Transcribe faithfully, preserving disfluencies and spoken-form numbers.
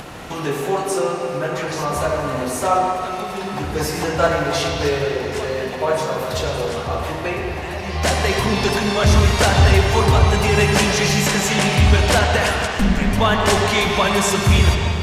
de forță, mergem până la seara universal, găsiți detaliile și pe, pe pagina oficială a trupei. Realitatea e cruntă când majoritatea e formată din reclinge și scăzim libertatea. Prin bani, ok, bani o să vină.